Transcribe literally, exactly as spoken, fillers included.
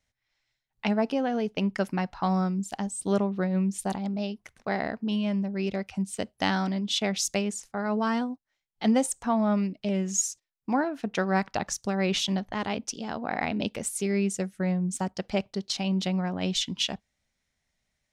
I regularly think of my poems as little rooms that I make where me and the reader can sit down and share space for a while. And this poem is more of a direct exploration of that idea, where I make a series of rooms that depict a changing relationship.